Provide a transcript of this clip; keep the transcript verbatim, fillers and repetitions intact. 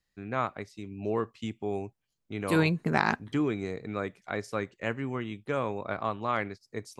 not, I see more people, you know, doing that, doing it. And like, I, it's like everywhere you go uh, online, it's, it's